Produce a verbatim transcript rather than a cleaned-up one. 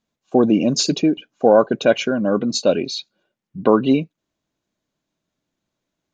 For the Institute for Architecture and Urban Studies, Berge